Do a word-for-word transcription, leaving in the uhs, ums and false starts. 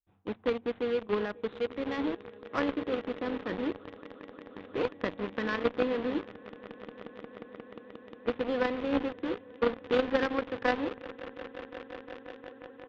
इस तरीके से ये गोल आपको शेप देना है और इसी तरीके से हम सभी पे कटलेट बना लेते हैं। अभी ये सभी बन गए। देखिए तो तेल गर्म हो चुका है।